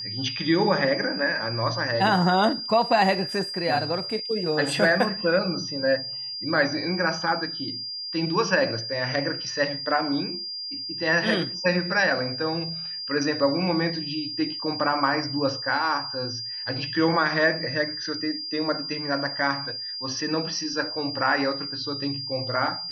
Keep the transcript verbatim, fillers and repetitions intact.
A gente criou a regra, né? A nossa regra. Aham. Qual foi a regra que vocês criaram? Agora eu fiquei curioso. A gente vai anotando, assim, né? Mas o engraçado é que tem duas regras. Tem a regra que serve para mim e tem a regra hum. que serve para ela. Então, por exemplo, algum momento de ter que comprar mais duas cartas, a gente criou uma regra, regra que se você tem uma determinada carta, você não precisa comprar e a outra pessoa tem que comprar.